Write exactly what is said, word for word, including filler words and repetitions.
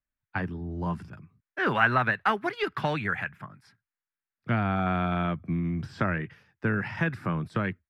I love them. Oh, I love it. Oh, what do you call your headphones? Uh, mm, sorry, they're headphones. So I